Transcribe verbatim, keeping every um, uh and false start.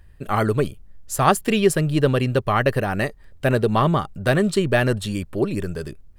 ஆளுமை சாஸ்திரீய சங்கீதமறிந்த பாடகரான தனது மாமா தனஞ்சய் பானர்ஜியைப் போல் இருந்தது.